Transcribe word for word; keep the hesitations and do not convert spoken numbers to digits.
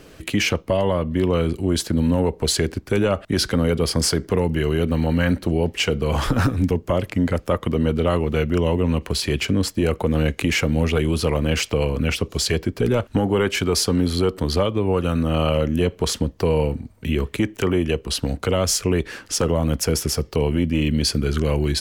Kiša pala, bilo je uistinu mnogo posjetitelja. Iskreno jedva sam se i probio u jednom momentu uopće do, do parkinga, tako da mi je drago da je bila ogromna posjećenost, iako nam je kiša možda i uzela nešto, nešto posjetitelja. Mogu reći da sam izuzetno zadovoljan, lijepo smo to i okitili, lijepo smo ukrasili, sa glavne ceste se to vidi i mislim da izgleda uistinu